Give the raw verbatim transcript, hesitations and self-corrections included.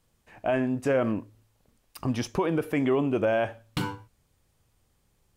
And um, I'm just putting the finger under there.